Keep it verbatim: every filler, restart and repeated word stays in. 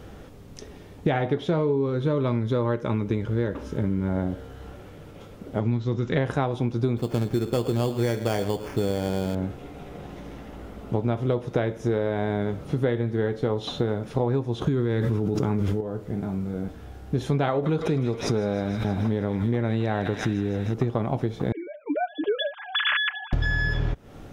Ja, ik heb zo, zo lang zo hard aan dat ding gewerkt. En uh, omdat het erg gaaf was om te doen, zat er natuurlijk ook een hoop werk bij wat, uh, wat na verloop van tijd uh, vervelend werd. Zoals uh, vooral heel veel schuurwerk bijvoorbeeld aan de vork en aan de... Dus vandaar opluchting dat uh, ja, meer, dan, meer dan een jaar dat hij uh, dat hij gewoon af is.